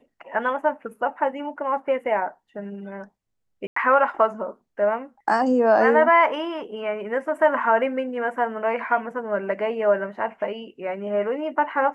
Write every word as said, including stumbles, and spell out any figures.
انا مثلا في الصفحة دي ممكن اقعد فيها ساعة عشان احاول احفظها. تمام. ايوه انا ايوه. بقى ايه يعني، الناس مثلا اللي حوالين مني مثلا رايحة مثلا ولا جاية ولا مش عارفة ايه، يعني هيلاقوني فاتحة